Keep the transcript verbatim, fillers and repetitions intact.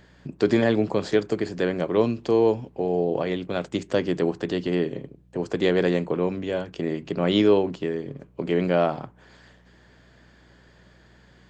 ¿Tú tienes algún concierto que se te venga pronto o hay algún artista que te gustaría que te gustaría ver allá en Colombia que, que no ha ido o que, o que venga?